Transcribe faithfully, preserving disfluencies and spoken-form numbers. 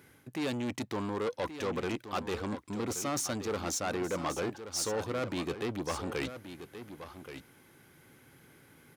ആയിരത്തി അഞ്ഞൂറ്റി തൊണ്ണൂറ് ഒക്ടോബറിൽ അദ്ദേഹം മിർസ സഞ്ജർ ഹസാരയുടെ മകൾ സോഹ്റ ബീഗത്തെ വിവാഹം കഴിച്ചു.